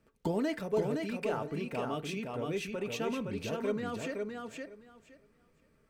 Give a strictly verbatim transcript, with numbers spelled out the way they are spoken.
કોને ખબર હતી કે આપણી કામાક્ષી પ્રવેશ પરીક્ષામાં બીજા ક્રમે આવશે?